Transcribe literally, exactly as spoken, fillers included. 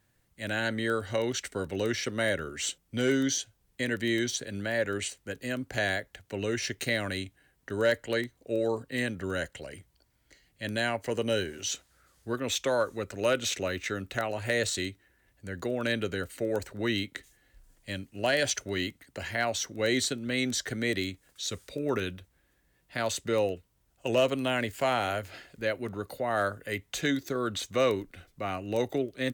and I'm your host for Volusia Matters, news, interviews, and matters that impact Volusia County directly or indirectly. And now for the news. We're going to start with the legislature in Tallahassee, and they're going into their fourth week. And last week, the House Ways and Means Committee supported House Bill eleven ninety-five that would require a two-thirds vote by local entities